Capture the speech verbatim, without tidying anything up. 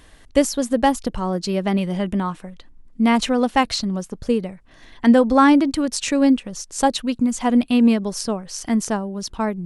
This was the best apology of any that had been offered. Natural affection was the pleader, and though blinded to its true interest, such weakness had an amiable source, and so was pardon.